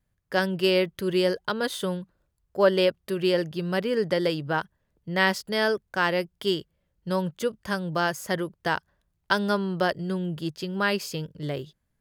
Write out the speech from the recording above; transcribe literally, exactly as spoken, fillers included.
ꯀꯪꯒꯦꯔ ꯇꯨꯔꯦꯜ ꯑꯃꯁꯨꯡ ꯀꯣꯂꯦꯕ ꯇꯨꯔꯦꯜꯒꯤ ꯃꯔꯤꯜꯗ ꯂꯩꯕ ꯅꯦꯁꯅꯦꯜ ꯀꯥꯔꯛꯀꯤ ꯅꯣꯡꯆꯨꯞ ꯊꯪꯕ ꯁꯔꯨꯛꯇ ꯑꯉꯝꯕ ꯅꯨꯡꯒꯤ ꯆꯤꯡꯃꯥꯏꯁꯤꯡ ꯂꯩ꯫